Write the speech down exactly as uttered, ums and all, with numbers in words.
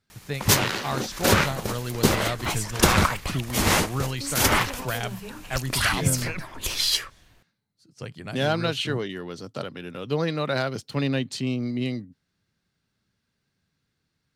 I think like our scores aren't really what they are because the last like two weeks really start to just grab everything out of them. So it's like you're not. Yeah, I'm not sure what year it was. I thought I made a note. The only note I have is twenty nineteen. Me and